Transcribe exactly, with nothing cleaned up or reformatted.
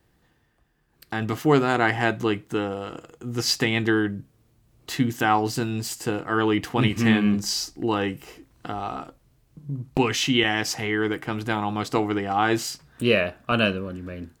And before that, I had like the the standard two thousands to early twenty tens, mm-hmm. like uh, bushy ass hair that comes down almost over the eyes. Yeah, I know the one you mean.